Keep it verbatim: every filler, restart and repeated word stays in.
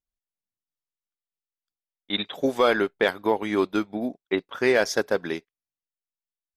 Il trouva le père Goriot debout et prêt à s'attabler.